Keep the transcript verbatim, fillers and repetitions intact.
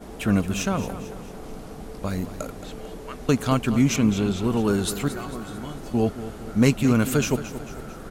Turn of the shuttle. By uh, contributions as little as three dollars a month will make you an official